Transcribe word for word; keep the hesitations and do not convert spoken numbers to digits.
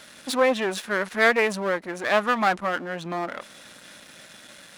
Just wages for a fair day's work is ever my partner's motto.